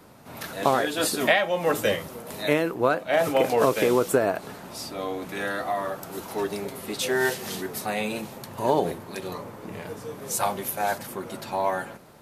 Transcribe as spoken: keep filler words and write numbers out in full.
And All right. Just add one more thing. And what? And one more okay, thing. Okay, what's that? So there are recording feature and replaying. Oh. Like little yeah. sound effect for guitar.